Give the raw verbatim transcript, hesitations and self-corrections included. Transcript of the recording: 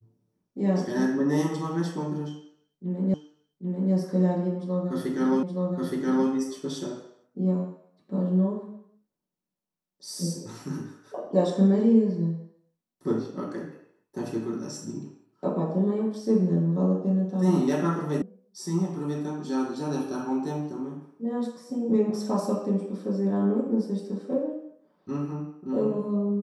Se Yeah. calhar de manhã íamos logo às compras, De manhã de manhã se calhar íamos logo para às ficar logo íamos logo para às ficar logo isso despachado. yeah, tipo às nove. Se E às camarias, né? Pois, ok. Tens que acordar cedinho. Opá, também eu percebo, né? Não vale a pena estar lá. Sim, é para aproveitar. Sim, aproveitamos. Já, já deve estar bom tempo também. Eu acho que sim, mesmo que se faça o que temos para fazer à noite, na sexta-feira. Uhum, uhum. Eu,